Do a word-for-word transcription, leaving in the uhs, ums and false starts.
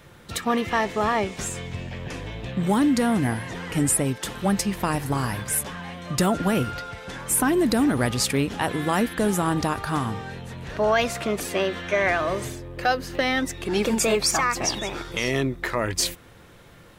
twenty-five lives. One donor can save twenty-five lives. Don't wait. Sign the donor registry at life goes on dot com. Boys can save girls. Cubs fans can even can save Sox fans. fans. And Cards